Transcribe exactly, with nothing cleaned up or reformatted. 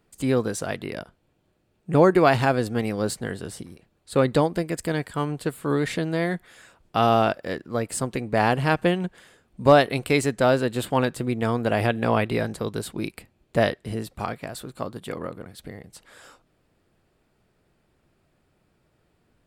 steal this idea. Nor do I have as many listeners as he. So I don't think it's going to come to fruition there. Uh, like something bad happen. But in case it does, I just want it to be known that I had no idea until this week that his podcast was called The Joe Rogan Experience.